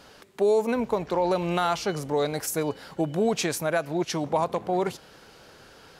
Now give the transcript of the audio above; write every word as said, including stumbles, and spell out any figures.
Повним контролем наших Збройних сил. У Бучі снаряд влучив у багатоповерхівку.